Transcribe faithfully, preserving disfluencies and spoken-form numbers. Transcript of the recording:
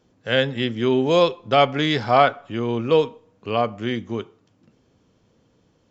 And if you work doubly hard you look doubly good